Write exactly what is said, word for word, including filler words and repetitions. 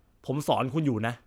ผมสอนคุณอยู่นะ